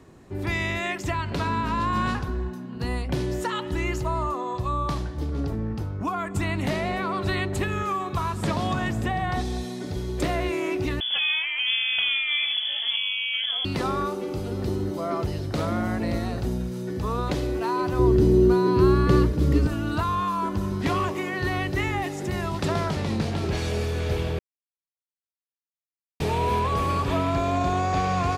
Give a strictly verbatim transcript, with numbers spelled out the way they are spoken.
Fix that mind, softly's for words in held into my soul instead. Take it. The world is burning, but I don't mind, 'cause as long as you're healing, it's still turning.